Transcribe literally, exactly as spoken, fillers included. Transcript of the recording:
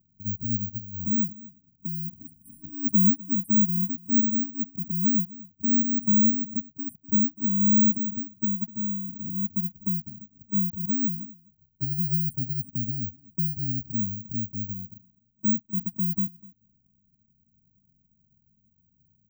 저는 요즘 만족 준비를 하고 있거든요. 그런데 정말 갖고 싶은 만족의 계획이 너무 그렇습니다. 바로 여기서 제대로 시작이 시험번호를 풀면 들어오시면 됩니다. 네, 알겠습니다.